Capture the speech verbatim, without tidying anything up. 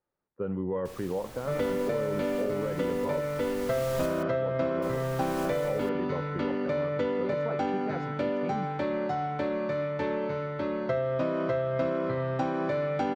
than we were pre-lockdown. Oil is already above already above pre-lockdown. So it's like two thousand eighteen.